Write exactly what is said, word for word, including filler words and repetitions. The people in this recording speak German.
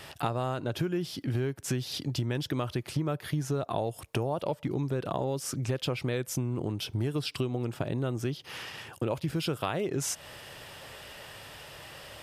Aber natürlich wirkt sich die menschgemachte Klimakrise auch dort auf die Umwelt aus. Gletscher schmelzen und Meeresströmungen verändern sich. Und auch die Fischerei ist